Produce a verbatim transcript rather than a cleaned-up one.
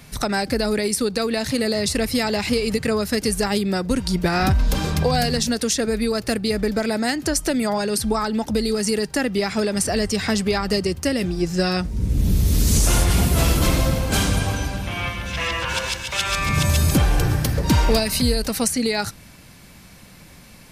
كما أكده رئيس الدولة خلال إشرافه على إحياء ذكرى وفاة الزعيم بورقيبة. ولجنة الشباب والتربية بالبرلمان تستمع الأسبوع المقبل لوزير التربية حول مسألة حجب أعداد التلاميذ. وفي تفاصيل